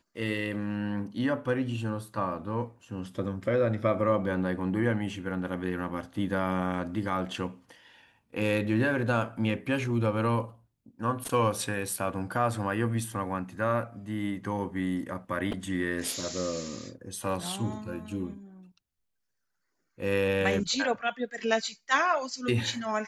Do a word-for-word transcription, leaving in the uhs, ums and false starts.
Ehm, io a Parigi sono stato, sono stato un paio d'anni fa, però vabbè, andai con due miei amici per andare a vedere una partita di calcio e devo dire la verità, mi è piaciuta, però non so se è stato un caso, ma io ho visto una quantità di topi a Parigi che è stata, è stata assurda, ti giuro. Ah. Ma E, in giro proprio per la città o solo vicino al